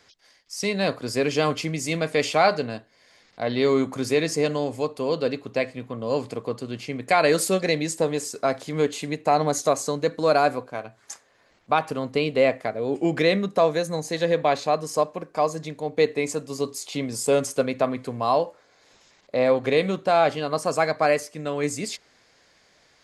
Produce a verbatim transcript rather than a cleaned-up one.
Sim, né? O Cruzeiro já é um timezinho mais fechado, né? Ali o, o Cruzeiro se renovou todo ali com o técnico novo, trocou todo o time. Cara, eu sou gremista, mas aqui meu time tá numa situação deplorável, cara. Bato, não tem ideia, cara. O, o Grêmio talvez não seja rebaixado só por causa de incompetência dos outros times. O Santos também tá muito mal. É, o Grêmio tá. A gente- a nossa zaga parece que não existe.